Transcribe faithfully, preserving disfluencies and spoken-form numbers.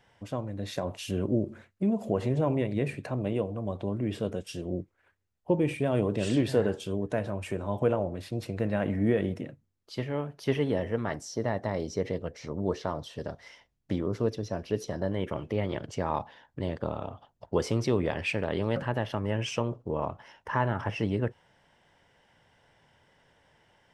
上面的小植物，因为火星上面也许它没有那么多绿色的植物，会不会需要有点绿色的是，植物带上去，然后会让我们心情更加愉悦一点？其实其实也是蛮期待带一些这个植物上去的，比如说就像之前的那种电影叫那个《火星救援》似的，因为它在上边生活，它呢还是一个